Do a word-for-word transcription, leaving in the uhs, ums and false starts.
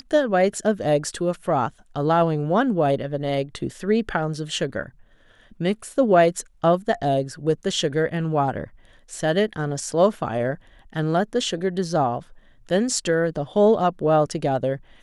the whites of eggs to a froth, allowing one white of an egg to three pounds of sugar. Mix the whites of the eggs with the sugar and water. Set it on a slow fire and let the sugar dissolve. Then stir the whole up well together